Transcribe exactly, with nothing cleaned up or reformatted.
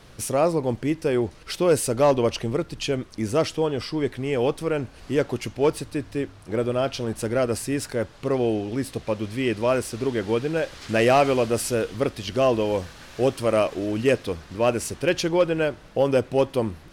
S razlogom pitaju što je sa Galdovačkim vrtićem i zašto on još uvijek nije otvoren, iako ću podsjetiti, gradonačelnica grada Siska je prvo u listopadu dvije tisuće dvadeset druge. godine najavila da se vrtić Galdovo otvara u ljeto dvadeset treće godine, onda je potom